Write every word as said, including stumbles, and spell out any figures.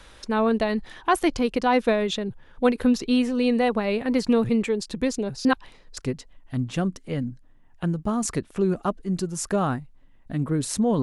now and then as they take a diversion when it comes easily in their way and is no hindrance to business. Basket and jumped in, and the basket flew up into the sky and grew smaller